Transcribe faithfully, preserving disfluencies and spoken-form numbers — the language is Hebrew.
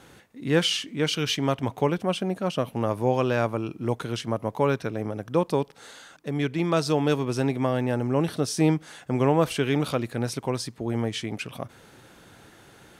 יש, יש רשימת מקולת, מה שנקרא, שאנחנו נעבור עליה, אבל לא כרשימת מקולת, אלא עם אנקדוטות. הם יודעים מה זה אומר, ובזה נגמר העניין. הם לא נכנסים, הם גם לא מאפשרים לך להיכנס לכל הסיפורים האישיים שלך.